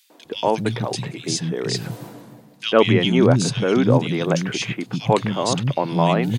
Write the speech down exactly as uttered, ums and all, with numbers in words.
of the Cult T V series. There'll be a new episode of the Electric Sheep podcast online